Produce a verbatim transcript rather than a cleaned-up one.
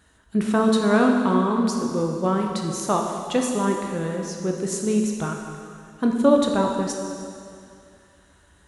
and felt her own arms that were white and soft, just like hers, with the sleeves back, and thought about this